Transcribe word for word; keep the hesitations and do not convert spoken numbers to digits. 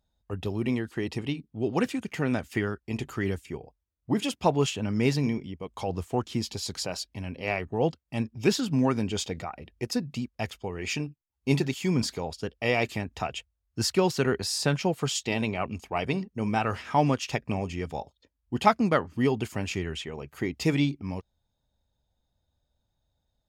are diluting your creativity? Well, what if you could turn that fear into creative fuel? We've just published an amazing new ebook called The Four Keys to Success in an A I World, and this is more than just a guide. It's a deep exploration into the human skills that A I can't touch, the skills that are essential for standing out and thriving, no matter how much technology evolves. We're talking about real differentiators here, like creativity, emotion,